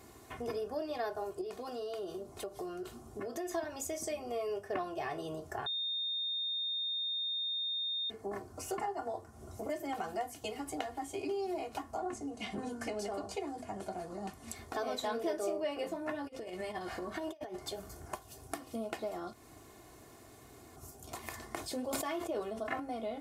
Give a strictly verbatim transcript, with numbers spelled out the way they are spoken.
근데 리본이라던 리본이 조금 모든 사람이 쓸 수 있는 그런 게 아니니까. 뭐 쓰다가 뭐 오래 쓰면 망가지긴 하지만 사실 일, 이 회에 딱 떨어지는 게 아니기 때문에 음, 쿠키랑은 다르더라고요. 나도 네, 남편 친구에게 선물하기도 애매하고 한계가 있죠. 네, 그래요. 중고 사이트에 올려서 판매를